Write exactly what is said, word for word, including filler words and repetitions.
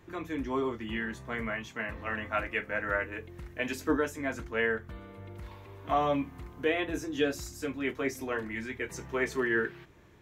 I've come to enjoy over the years playing my instrument and learning how to get better at it and just progressing as a player. Um, band isn't just simply a place to learn music, it's a place where you're